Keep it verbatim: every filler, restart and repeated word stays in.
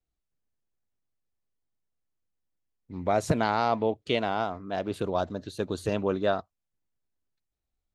बस ना, बोक के ना। मैं भी शुरुआत में तुझसे गुस्से में बोल गया।